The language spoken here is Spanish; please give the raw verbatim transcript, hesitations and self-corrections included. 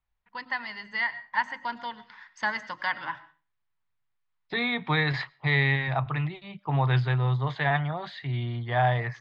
Cuéntame, ¿desde hace cuánto sabes tocarla? Sí, pues, eh, aprendí como desde los doce años y ya,